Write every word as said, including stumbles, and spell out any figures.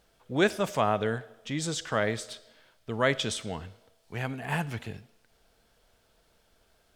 with the Father, Jesus Christ, the righteous one. We have an advocate.